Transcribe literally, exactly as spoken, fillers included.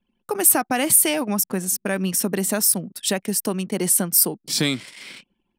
começar a aparecer algumas coisas pra mim sobre esse assunto, já que eu estou me interessando sobre. Sim.